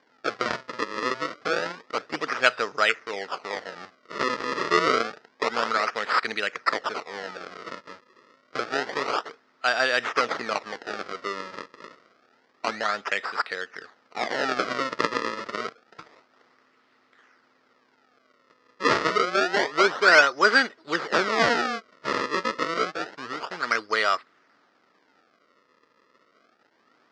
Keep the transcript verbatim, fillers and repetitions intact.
The Barossa thing? But people just have to rifle kill him. But Norman Osborn's just gonna be like a cultist and I, I just don't see Malcolm McCoy as a non-Texas character. Was uh wasn't was Emily? Or am I way off?